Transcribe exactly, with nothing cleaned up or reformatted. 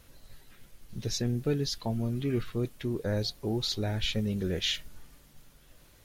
The symbol is commonly referred to as O slash in English.